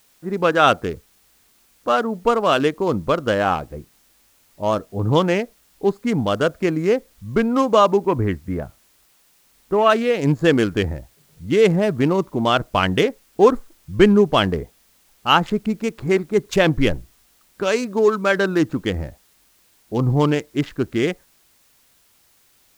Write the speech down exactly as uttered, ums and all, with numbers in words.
बजाते, पर ऊपर वाले को उन पर दया आ गई और उन्होंने उसकी मदद के लिए बिन्नू बाबू को भेज दिया। तो आइए इनसे मिलते हैं। ये है विनोद कुमार पांडे उर्फ बिन्नू पांडे, आशिकी के खेल के चैंपियन, कई गोल्ड मेडल ले चुके हैं। उन्होंने इश्क के